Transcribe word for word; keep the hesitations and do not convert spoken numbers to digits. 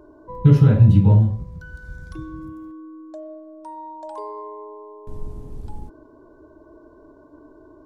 要出来看极光吗？